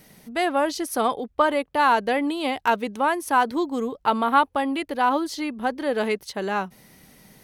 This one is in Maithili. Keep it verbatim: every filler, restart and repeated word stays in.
नब्बे वर्षसँ ऊपर एकटा आदरणीय आ विद्वान साधु गुरु आ महापण्डित राहुल श्रीभद्र रहैत छलाह।